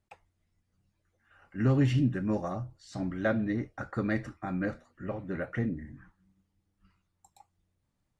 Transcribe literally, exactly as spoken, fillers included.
L'origine de Maura semble l'amener à commettre un meurtre lors de la pleine lune.